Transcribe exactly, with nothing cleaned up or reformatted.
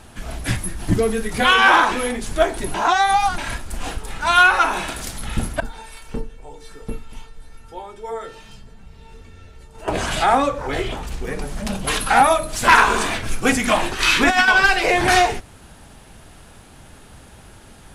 You're gonna get the kind ah! you ain't expecting. Ah! Ah! Old school. Forward. Out. Wait. Wait. Wait. Out. Ah! Where's he going? Where's he going? Get out of here, man.